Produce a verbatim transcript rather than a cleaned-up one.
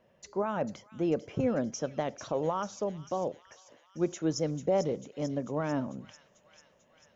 described the appearance of that colossal bulk which was embedded in the ground.